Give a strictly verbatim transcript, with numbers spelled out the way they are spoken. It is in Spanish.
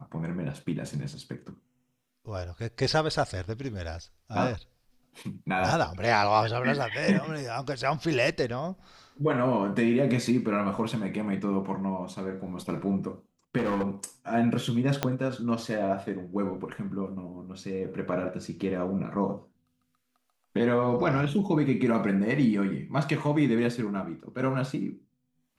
a ponerme las pilas en ese aspecto. Bueno, ¿qué, qué sabes hacer de primeras? A ¿Ah? ver. Nada. Nada, hombre, algo sabrás hacer, hombre, aunque sea un filete, ¿no? Bueno, te diría que sí, pero a lo mejor se me quema y todo por no saber cómo está el punto. Pero en resumidas cuentas, no sé hacer un huevo, por ejemplo, no, no sé prepararte siquiera un arroz. Pero bueno, Bueno, es un hobby que quiero aprender y oye, más que hobby debería ser un hábito. Pero aún así,